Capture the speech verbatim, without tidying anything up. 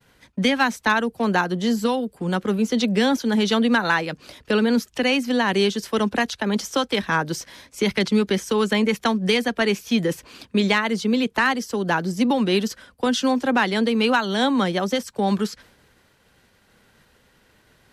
devastaram o condado de Zhoukou, na província de Gansu, na região do Himalaia. Pelo menos três vilarejos foram praticamente soterrados. Cerca de mil pessoas ainda estão desaparecidas. Milhares de militares, soldados e bombeiros continuam trabalhando em meio à lama e aos escombros